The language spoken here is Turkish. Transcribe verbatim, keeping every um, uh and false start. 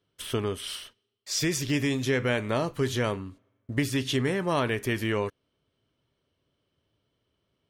Siz gidince ben ne yapacağım? Bizi kime emanet ediyor?